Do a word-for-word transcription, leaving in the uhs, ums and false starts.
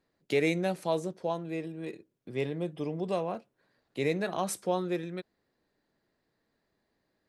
Gereğinden fazla puan verilme verilme durumu da var. Gereğinden az puan verilme